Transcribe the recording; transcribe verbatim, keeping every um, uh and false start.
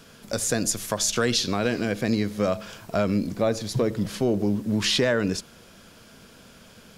a sense of frustration. I don't know if any of uh, um, the guys who've spoken before will, will share in this.